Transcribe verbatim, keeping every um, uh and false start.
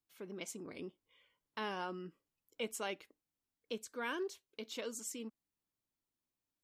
for The Missing Ring. Um, it's like, it's grand. It shows the scene